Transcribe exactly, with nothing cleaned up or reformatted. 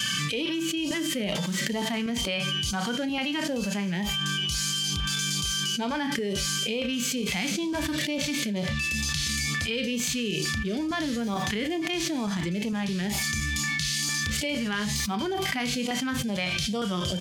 エービーシー ブースへお越しくださいまして誠にありがとうございます。まもなく エービーシー 最新の測定システム エービーシーよんまるご のプレゼンテーションを始めてまいります。ステージはまもなく開始いたしますので、どうぞお